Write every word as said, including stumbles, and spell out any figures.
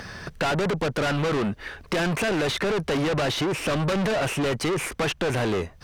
कागदपत्रांवरून त्यांचा लष्कर तैयबाशी संबंध असल्याचे स्पष्ट झाले.